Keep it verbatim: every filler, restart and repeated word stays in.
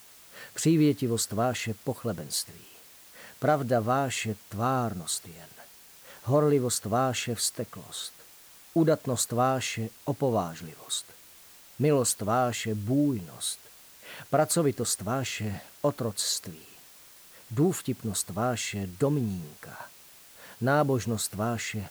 Přívětivost váše pochlebensství, pravda váše tvárnost jen, horlivost váše vzteklost, udatnost váše opovážlivost, milost váše bůjnost, pracovitost váše otroctví, důvtipnost váše domnínka, nábožnost váše